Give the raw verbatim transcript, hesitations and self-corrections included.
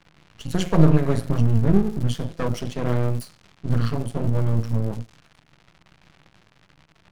Czy coś podobnego jest możliwym? Wyszeptał, przecierając drżącą dłonią czoło.